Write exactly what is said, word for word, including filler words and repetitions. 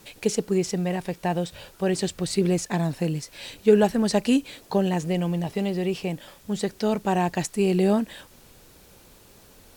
que se pudiesen ver afectados por esos posibles aranceles. Y hoy lo hacemos aquí con las denominaciones de origen, un sector para Castilla y León